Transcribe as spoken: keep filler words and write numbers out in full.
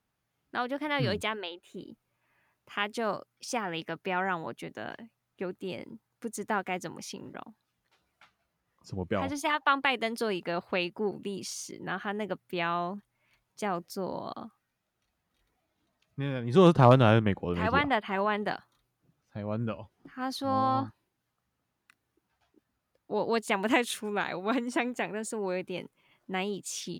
然后我就看到有一家媒体、嗯、他就下了一个标，让我觉得有点不知道该怎么形容。什么标？他就是要帮拜登做一个回顾历史，然后他那个标叫做……你你说的是台湾的还是美国的？台湾的，台湾的，台湾的哦。他说，哦、我我讲不太出来，我很想讲，但是我有点难以启